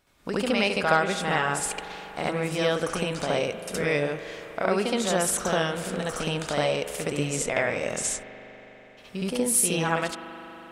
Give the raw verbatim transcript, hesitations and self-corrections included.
We can make a garbage mask and reveal the clean plate through, or we can just clone from the clean plate for these areas. You can see how much